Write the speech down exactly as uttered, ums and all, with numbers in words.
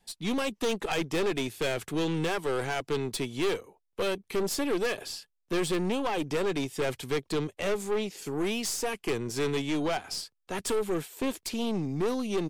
You might think identity theft will never happen to you, but consider this. There's a new identity theft victim every three seconds in the U S That's over fifteen million